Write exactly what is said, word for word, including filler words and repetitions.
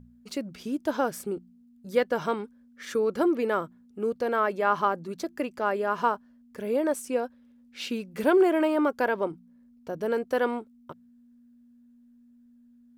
किञ्चित् भीतः अस्मि यत् अहं शोधं विना नूतनायाः द्विचक्रिकायाः क्रयणस्य शीघ्रं निर्णयम् अकरवम्, तदनन्तरम्